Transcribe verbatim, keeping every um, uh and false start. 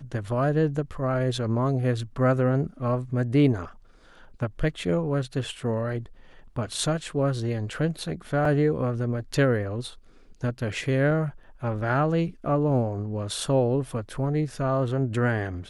divided the prize among his brethren of Medina. The picture was destroyed, but such was the intrinsic value of the materials that the share of Ali alone was sold for twenty thousand drams.